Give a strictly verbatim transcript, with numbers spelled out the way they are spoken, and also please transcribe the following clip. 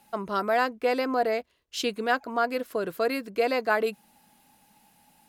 कुंभामेळाक गेले मरे शिगम्याक मागीर फरफरीत गेले गाडीक